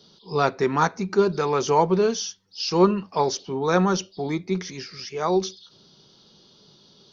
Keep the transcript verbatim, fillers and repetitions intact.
La temàtica de les obres són els problemes polítics i socials.